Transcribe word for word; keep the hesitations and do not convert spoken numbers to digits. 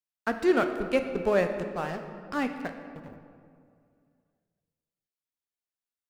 I do not forget the boy at the fire. I touch the horn.